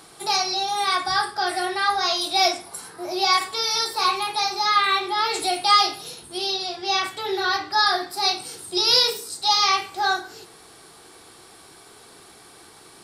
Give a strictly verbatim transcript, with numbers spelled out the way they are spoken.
I'm telling you about coronavirus. We have to use sanitizer and wash Dettol. We, we have to not go outside. Please